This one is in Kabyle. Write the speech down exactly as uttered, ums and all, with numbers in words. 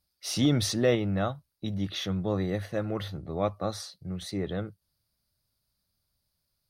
S yimeslayen-a i d-ikcem Buḍyaf tamurt n Dwaṭas n Usirem.